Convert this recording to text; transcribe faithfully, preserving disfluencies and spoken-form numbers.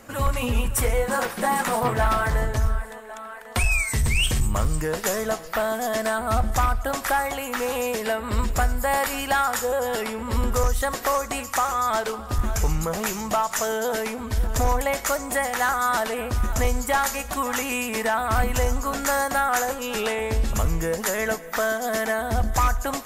മംഗളപ്പന പാട്ടും കളിമേളം പന്തരിലാകയും ഘോഷം പൊടി പാറും ഉമ്മയും ബാപ്പയും മോളെ കൊഞ്ചലാലെ നെഞ്ചാകെ കുളിരായി ലംഘുന്ന നാളല്ലേ മംഗളപ്പന പാട്ടും